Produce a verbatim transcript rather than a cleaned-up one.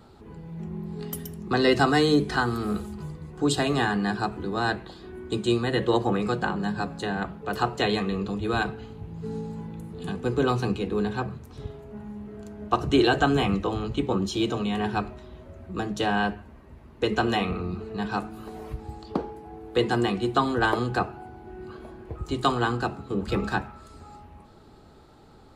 มันเลยทำให้ทางผู้ใช้งานนะครับหรือว่าจริงๆแม้แต่ตัวผมเองก็ตามนะครับจะประทับใจอย่างหนึ่งตรงที่ว่าเพื่อนๆลองสังเกตดูนะครับปกติแล้วตำแหน่งตรงที่ผมชี้ตรงนี้นะครับมันจะเป็นตำแหน่งนะครับเป็นตำแหน่งที่ต้องรั้งกับที่ต้องรั้งกับหูเข็มขัด